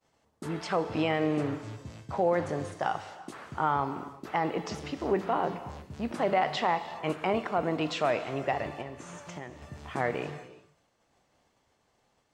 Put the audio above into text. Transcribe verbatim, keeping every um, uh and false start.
utopian chords and stuff. Um, and it just, people would bug. You play that track in any club in Detroit and you got an instant party.